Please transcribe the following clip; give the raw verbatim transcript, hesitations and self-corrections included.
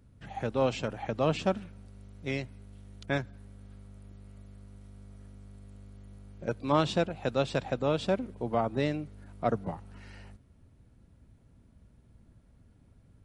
حداشر حداشر ايه ها اتناشر حداشر حداشر وبعدين أربعة.